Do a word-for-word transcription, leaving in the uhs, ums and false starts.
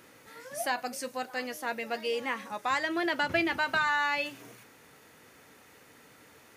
sa pagsuporta nyo sa aming mag-iina. O, paalam muna. Bye-bye na. Bye-bye!